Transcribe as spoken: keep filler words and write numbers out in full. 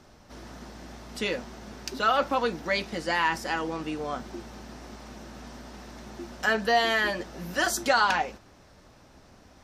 Two. So I would probably rape his ass at a one v one. And then this guy